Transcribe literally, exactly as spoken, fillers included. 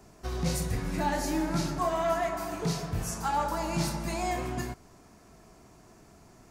It's because you're a boy, it's always been